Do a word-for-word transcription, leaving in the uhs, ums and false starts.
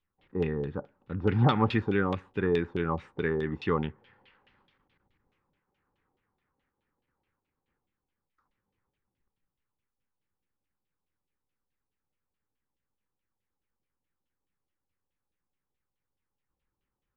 E cioè, aggiorniamoci sulle nostre, sulle nostre visioni.